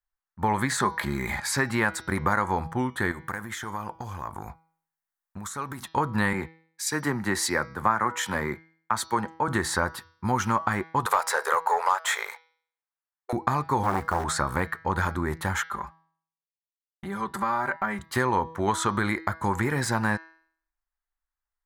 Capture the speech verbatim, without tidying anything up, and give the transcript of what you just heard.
Bol vysoký, sediac pri barovom pulte ju prevyšoval o hlavu. Musel byť od nej sedemdesiatdvaročnej, aspoň o desať, možno aj o dvadsať rokov mladší. U alkoholikov sa vek odhaduje ťažko. Jeho tvár aj telo pôsobili ako vyrezané